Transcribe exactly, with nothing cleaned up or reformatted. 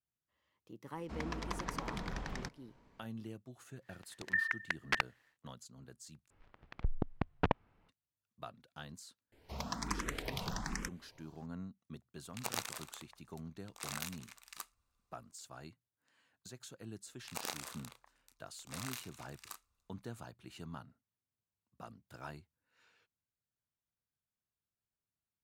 Die dreibändige Sexualpathologie. Ein Lehrbuch für Ärzte und Studierende, neunzehnhundertsieben. Band eins. Geschlechtliche Entwicklungsstörungen mit besonderer Berücksichtigung der Onanie. Band zwei. Sexuelle Zwischenstufen, das männliche Weib und der weibliche Mann. Band drei.